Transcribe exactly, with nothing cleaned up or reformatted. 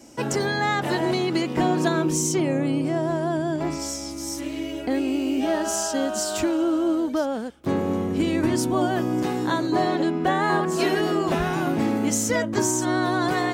To laugh at me because I'm serious, and yes, it's true, but here is what I learned about you. You said the sun